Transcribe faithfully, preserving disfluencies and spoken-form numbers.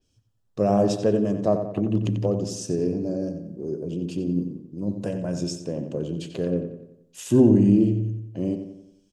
para experimentar tudo que pode ser, né? A gente não tem mais esse tempo, a gente quer fluir em